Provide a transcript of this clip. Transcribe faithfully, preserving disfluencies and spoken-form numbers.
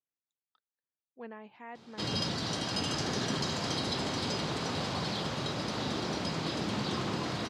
When I had my